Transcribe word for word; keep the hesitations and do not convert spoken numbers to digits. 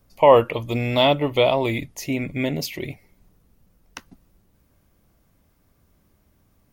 Part of the Nadder Valley Team Ministry.